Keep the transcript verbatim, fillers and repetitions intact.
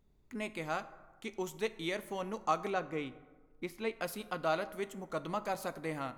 ਨੇ ਕਿਹਾ ਕਿ ਉਸ ਦੇ ਈਅਰਫੋਨ ਨੂੰ ਅੱਗ ਲੱਗ ਗਈ, ਇਸ ਲਈ ਅਸੀਂ ਅਦਾਲਤ ਵਿੱਚ ਮੁਕੱਦਮਾ ਕਰ ਸਕਦੇ ਹਾਂ।